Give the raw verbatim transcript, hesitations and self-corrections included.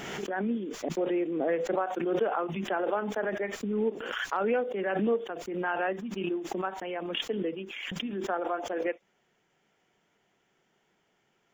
हामी pore sebat lodo audi Taliban sara gatnu او یو چې د نور څخه ناراضي دي له حکومت نه یا مشکل لري د طالبان سره